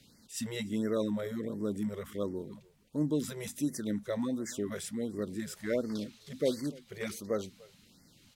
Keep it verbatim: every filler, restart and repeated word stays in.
в семье генерала-майора Владимира Фролова. Он был заместителем командующего восьмой гвардейской армии и погиб при освобождении.